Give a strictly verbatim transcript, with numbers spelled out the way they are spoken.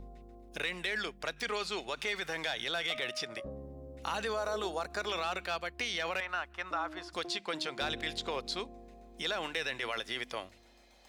రెండేళ్లు ప్రతిరోజు ఒకే విధంగా ఇలాగే గడిచింది. ఆదివారాలు వర్కర్లు రారు కాబట్టి ఎవరైనా కింద ఆఫీస్కి వచ్చి కొంచెం గాలి పీల్చుకోవచ్చు. ఇలా ఉండేదండి వాళ్ళ జీవితం.